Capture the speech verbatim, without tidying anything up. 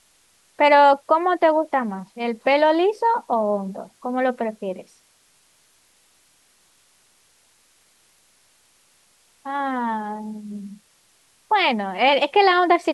Pero, ¿cómo te gusta más? ¿El pelo liso o hondo? ¿Cómo lo prefieres? Ah, bueno, eh, es que la onda sí